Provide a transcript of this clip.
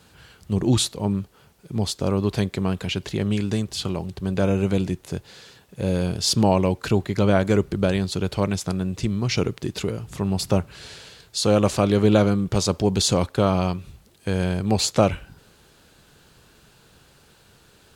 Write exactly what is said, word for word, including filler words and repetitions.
nordost om Mostar, och då tänker man kanske tre mil, det är inte så långt, men där är det väldigt eh, smala och krokiga vägar upp i bergen, så det tar nästan en timme att köra upp dit, tror jag, från Mostar. Så i alla fall, jag vill även passa på att besöka eh, Mostar.